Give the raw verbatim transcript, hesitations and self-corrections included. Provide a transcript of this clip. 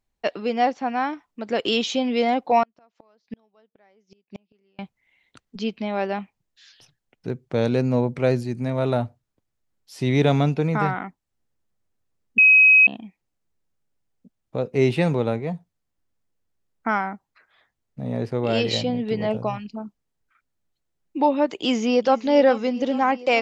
Winner था ना, मतलब एशियन विनर कौन था फर्स्ट नोबेल प्राइज जीतने के लिए, जीतने वाला। तो पहले नोबेल प्राइज जीतने वाला सीवी रमन तो नहीं थे? हाँ। पर एशियन बोला क्या? हाँ। नहीं यार, इसका कोई आइडिया नहीं, एशियन तू विनर बता दे। कौन था? बहुत इजी है, तो अपने रविंद्रनाथ